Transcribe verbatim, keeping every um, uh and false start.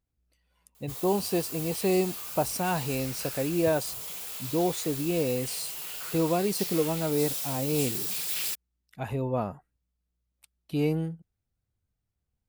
Entonces, en ese pasaje, en Zacarías doce diez, Jehová dice que lo van a ver a él, a Jehová. ¿Quién